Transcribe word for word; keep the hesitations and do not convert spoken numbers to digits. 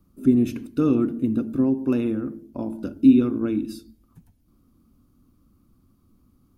finished third in the Pro Player of the Year race.